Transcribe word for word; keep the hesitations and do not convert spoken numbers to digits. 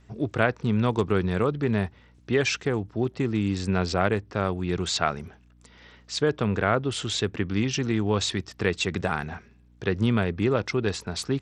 u pratnji mnogobrojne rodbine pješke uputili iz Nazareta u Jerusalim. Svetom gradu su se približili u osvit trećeg dana. Pred njima je bila čudesna slika